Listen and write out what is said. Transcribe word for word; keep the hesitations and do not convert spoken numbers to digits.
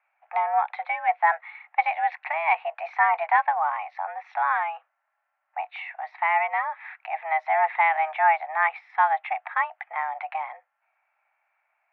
known what to do with them, but it was clear he'd decided otherwise on the sly. Which was fair enough, given Aziraphale enjoyed a nice solitary pipe now and again.